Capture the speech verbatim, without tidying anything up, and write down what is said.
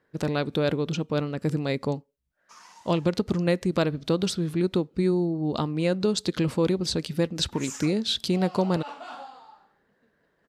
καταλάβει το έργο τους από έναν ακαδημαϊκό. Ο Αλμπέρτο Προυνέτη, παρεπιπτόντως του βιβλίου του οποίου αμίαντος κυκλοφορεί από τις ακυβέρνητες πολιτείες και είναι ακόμα ένα